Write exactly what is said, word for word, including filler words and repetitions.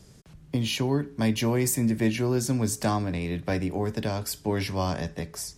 In short, my joyous individualism was dominated by the orthodox bourgeois ethics.